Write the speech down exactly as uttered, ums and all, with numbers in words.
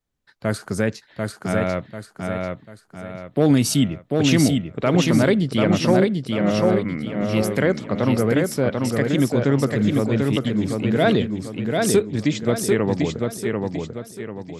так сказать, так сказать, так сказать, так сказать, полной силе. Полной Почему? силе. Потому Почему? что на Reddit я нашел, на Reddit я нашел э, есть тред, в котором есть говорится, в котором с какими квотербэками Филадельфия Играли, играли с две тысячи двадцать первого года.